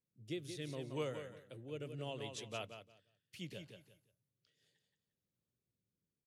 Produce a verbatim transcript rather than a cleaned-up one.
gives him a word, a word of knowledge about Peter.